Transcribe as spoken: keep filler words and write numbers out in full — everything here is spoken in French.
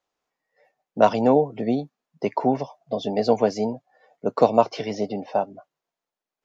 Marino, lui, découvre, dans une maison voisine, le corps martyrisé d'une femme.